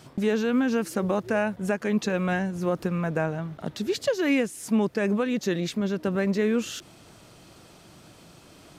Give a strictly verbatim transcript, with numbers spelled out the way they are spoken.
Wierzymy, że w sobotę zakończymy złotym medalem. Oczywiście, że jest smutek, bo liczyliśmy, że to będzie już